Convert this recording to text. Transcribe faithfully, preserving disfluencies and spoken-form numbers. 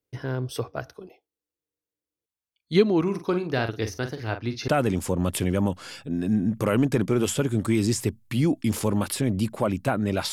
هم صحبت کنیم. یه مرور کنیم در قسمت قبلی چه delle informazioni. Abbiamo probabilmente nel periodo storico in cui esiste più informazione di qualità nella